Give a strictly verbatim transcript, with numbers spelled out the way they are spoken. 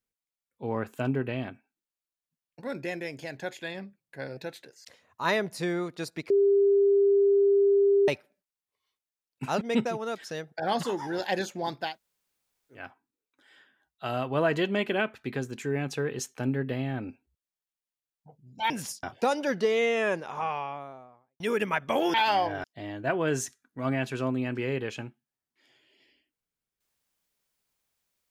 or Thunder Dan? I'm going Dan Dan Can't Touch Dan. Uh, touch this. I am too, just because. Like, I'll make that one up, Sam. And also, really, I just want that. Yeah. Uh, well, I did make it up because the true answer is Thunder Dan. That's Thunder Dan. Ah, oh, knew it in my bones. Yeah. And that was Wrong Answers Only N B A edition.